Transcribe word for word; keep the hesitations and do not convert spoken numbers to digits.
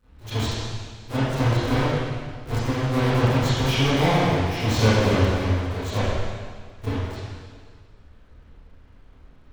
She said,